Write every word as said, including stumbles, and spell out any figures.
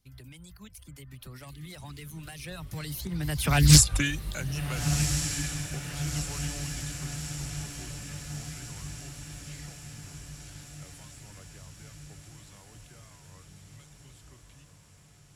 de Menigout qui débute aujourd'hui. Rendez-vous majeur pour les films naturalistes animaliers.